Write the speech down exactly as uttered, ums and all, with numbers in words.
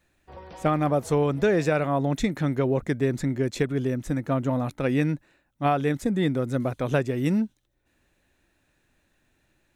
Sangnabatso nda ejaranga longchin khanga work demsing ga chebri lemsin kangjong larta yin nga lemsin din do zamba ta laja yin